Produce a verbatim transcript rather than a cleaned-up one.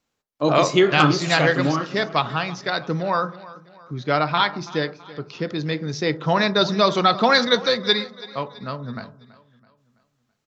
Oh, because oh, here comes, now here comes Kip behind Scott D'Amore, who's got a hockey stick, but Kip is making the save. Konnan doesn't know, so now Konnan's going to think that he – oh, no, never mind.